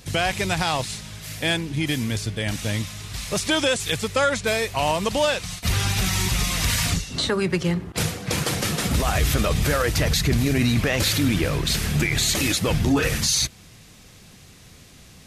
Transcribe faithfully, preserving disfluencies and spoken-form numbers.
back in the house, and he didn't miss a damn thing. Let's do this. It's a Thursday on the Blitz. Shall we begin? Live from the Veritex Community Bank Studios, this is the Blitz.